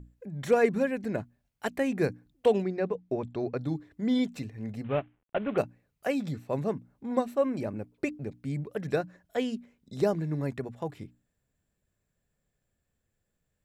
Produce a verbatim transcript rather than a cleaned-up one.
ꯗ꯭ꯔꯥꯏꯚꯔ ꯑꯗꯨꯅ ꯑꯇꯩꯒ ꯇꯣꯡꯃꯤꯟꯅꯕ ꯑꯣꯇꯣ ꯑꯗꯨ ꯃꯤ ꯆꯤꯜꯍꯟꯈꯤꯕ ꯑꯗꯨꯒ ꯑꯩꯒꯤ ꯐꯝꯐꯝ ꯃꯐꯝ ꯌꯥꯝꯅ ꯄꯤꯛꯅ ꯄꯤꯕ ꯑꯗꯨꯗ ꯑꯩ ꯌꯥꯝꯅ ꯅꯨꯡꯉꯥꯏꯇꯕ ꯐꯥꯎꯈꯤ꯫